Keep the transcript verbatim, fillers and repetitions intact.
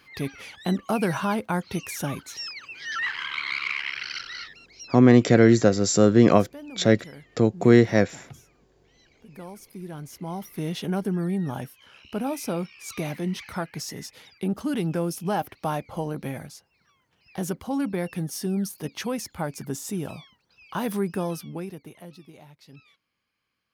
Arctic and other high Arctic sites. How many calories does a serving of chai tow kueh have? The gulls feed on small fish and other marine life, but also scavenge carcasses, including those left by polar bears. As a polar bear consumes the choice parts of a seal, ivory gulls wait at the edge of the action